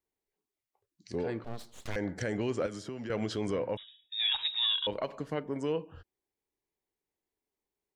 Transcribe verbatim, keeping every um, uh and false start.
So, kein groß. Kein, kein groß, also schon, wir haben uns schon so oft auch abgefuckt und so.